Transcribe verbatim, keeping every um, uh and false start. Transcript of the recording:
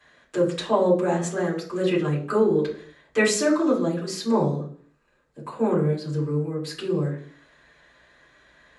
The tall brass lamps glittered like gold. Their circle of light was small. The corners of the room were obscure.